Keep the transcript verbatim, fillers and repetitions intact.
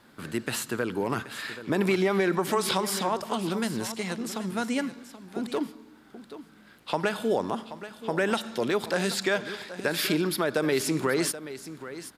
De beste velgående. Men William Wilberforce, han sa at alle mennesker har den samme verdien. Punktum. Han ble hånet. Han ble latterliggjort. Jeg husker den film som heter Amazing Grace.